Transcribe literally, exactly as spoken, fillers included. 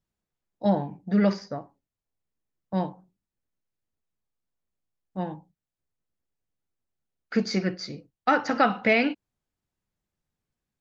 어, 눌렀어. 어, 어. 그치, 그치. 아, 잠깐, 뱅?